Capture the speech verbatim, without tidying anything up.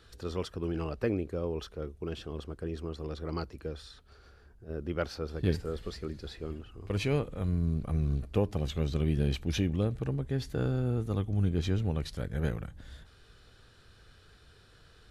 Els que dominen la tècnica o els que coneixen els mecanismes de les gramàtiques eh, diverses d'aquestes sí. especialitzacions. No? Per això, amb, amb totes les coses de la vida és possible, però amb aquesta de la comunicació és molt estrany. A veure,